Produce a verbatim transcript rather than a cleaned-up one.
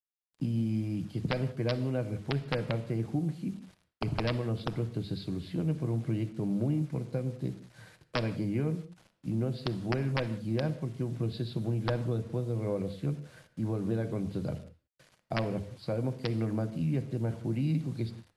y que están esperando una respuesta de parte de Junji. Esperamos nosotros que se solucione por un proyecto muy importante para Quellón y no se vuelva a liquidar, porque es un proceso muy largo después de revaluación y volver a contratar. Ahora, sabemos que hay normativas, temas jurídicos que